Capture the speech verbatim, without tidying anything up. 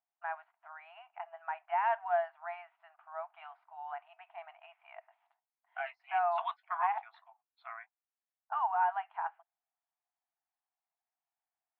when I was three, and then my dad was raised in parochial school, and he became an atheist. I see. So, so what's parochial I, school? Sorry. Oh, I like Catholic.